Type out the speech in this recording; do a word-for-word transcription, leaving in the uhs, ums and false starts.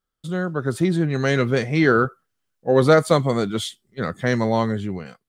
Because he's in your main event here, or was that something that just, you know, came along as you went?